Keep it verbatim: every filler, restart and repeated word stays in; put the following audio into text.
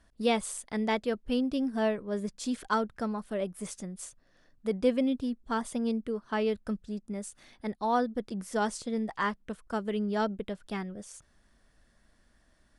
Yes, and that your painting her was the chief outcome of her existence, the divinity passing into higher completeness and all but exhausted in the act of covering your bit of canvas.